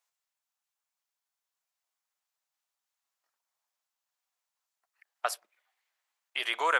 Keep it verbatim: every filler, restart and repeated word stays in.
As- il rigore